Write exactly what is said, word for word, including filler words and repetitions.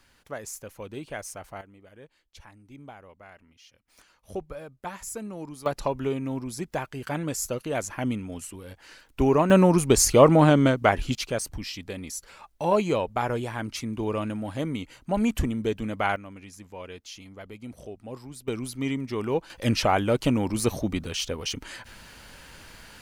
و استفاده‌ای که از سفر میبره چندین برابر میشه. خب بحث نوروز و تابلو نوروزی دقیقاً مصداقی از همین موضوعه. دوران نوروز بسیار مهمه، بر هیچ کس پوشیده نیست. آیا برای همچین دوران مهمی ما میتونیم بدون برنامه ریزی وارد شیم و بگیم خب ما روز به روز میریم جلو، انشالله که نوروز خوبی داشته باشیم؟